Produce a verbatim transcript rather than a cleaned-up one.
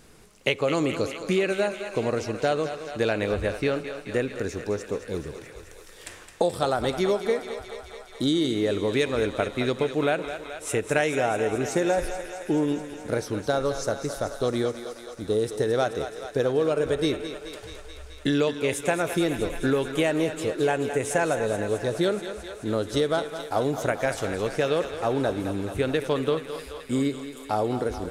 económicos pierda como resultado de la negociación del presupuesto europeo. Ojalá me equivoque y el Gobierno del Partido Popular se traiga de Bruselas un resultado satisfactorio de este debate. Pero vuelvo a repetir, lo que están haciendo, lo que han hecho, la antesala de la negociación, nos lleva a un fracaso negociador, a una disminución de fondos y a un resultado.